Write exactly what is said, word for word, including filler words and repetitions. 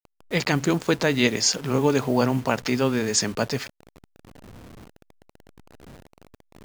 El campeón fue Talleres, luego de jugar un partido de desempate frente a Boca.